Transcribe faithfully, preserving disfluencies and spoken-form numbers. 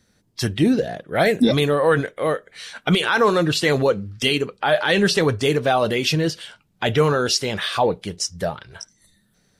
to do that, right? Yeah. I mean, or, or, or, I mean, I don't understand what data, I, I understand what data validation is. I don't understand how it gets done.